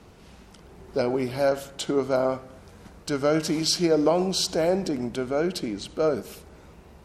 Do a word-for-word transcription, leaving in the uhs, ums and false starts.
Though we have two of our devotees here, long-standing devotees both,